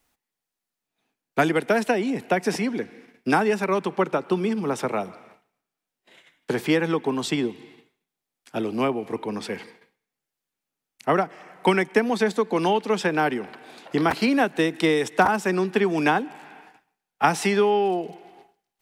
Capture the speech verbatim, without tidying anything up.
La libertad está ahí, está accesible. Nadie ha cerrado tu puerta, tú mismo la has cerrado. Prefieres lo conocido a lo nuevo por conocer. Ahora, conectemos esto con otro escenario. Imagínate que estás en un tribunal, has sido